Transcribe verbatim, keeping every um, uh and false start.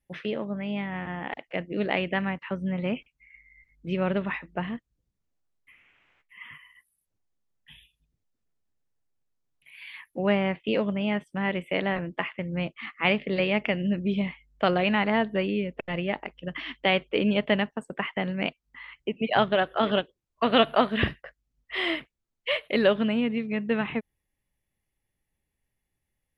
وفي أغنية كانت بيقول أي دمعة حزن ليه، دي برضو بحبها. وفي أغنية اسمها رسالة من تحت الماء، عارف اللي هي كان بيها طالعين عليها زي تريقة كده، بتاعت إني أتنفس تحت الماء، إني أغرق أغرق أغرق أغرق. الأغنية دي بجد بحب.